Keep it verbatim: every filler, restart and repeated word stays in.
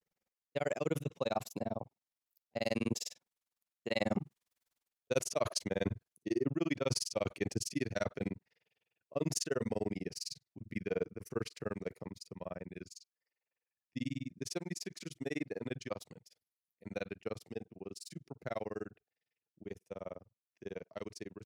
They are out of the playoffs now, and damn. That sucks, man. It really does suck, and to see it happen, unceremonious would be the, the first term that comes to mind, is the, the 76ers made an adjustment, and that adjustment was superpowered with, uh, the I would say,